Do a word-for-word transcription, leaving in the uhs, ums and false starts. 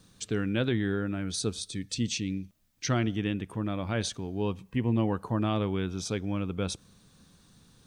there another year, and I was substitute teaching, trying to get into Coronado High School. Well, if people know where Coronado is, it's like one of the best